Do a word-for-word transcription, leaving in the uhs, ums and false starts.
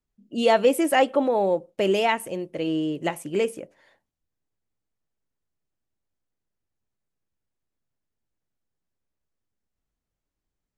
Y a veces hay como peleas entre las iglesias.